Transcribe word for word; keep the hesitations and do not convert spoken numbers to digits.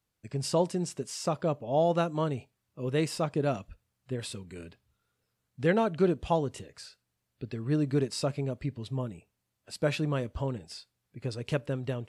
The consultants that suck up all that money, oh, they suck it up. They're so good. They're not good at politics, but they're really good at sucking up people's money, especially my opponents, because I kept them down